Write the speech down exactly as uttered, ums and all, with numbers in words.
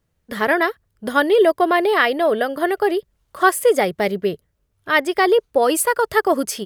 ଧାରଣା, ଧନୀ ଲୋକମାନେ ଆଇନ ଉଲ୍ଲଙ୍ଘନ କରି ଖସି ଯାଇପାରିବେ। ଆଜିକାଲି ପଇସା କଥା କହୁଛି।